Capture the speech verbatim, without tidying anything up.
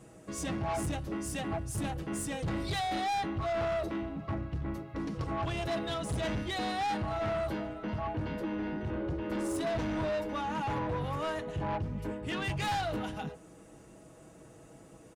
Say, say, say, say, say, yeah, oh. We don't know, say, yeah, oh. Say, oh, wow, boy. Here we go.